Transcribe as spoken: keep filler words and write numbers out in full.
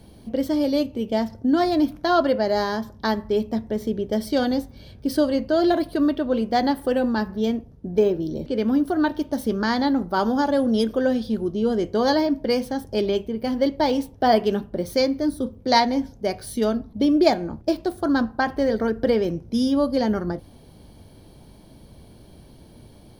empresas eléctricas no hayan estado preparadas ante estas precipitaciones, que sobre todo en la región metropolitana fueron más bien débiles. Queremos informar que esta semana nos vamos a reunir con los ejecutivos de todas las empresas eléctricas del país para que nos presenten sus planes de acción de invierno. Estos forman parte del rol preventivo que la normativa